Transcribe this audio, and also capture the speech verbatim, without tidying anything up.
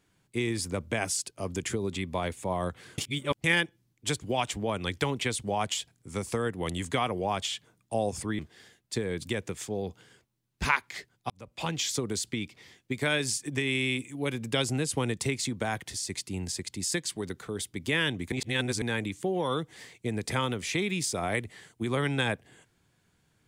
is the best of the trilogy by far. You can't just watch one. Like, don't just watch the third one. You've got to watch all three to get the full pack of the punch, so to speak, because the what it does in this one, it takes you back to sixteen sixty-six, where the curse began. Because in nineteen ninety-four, in the town of Shadyside, we learn that